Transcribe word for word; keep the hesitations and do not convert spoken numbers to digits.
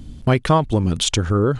My compliments to her.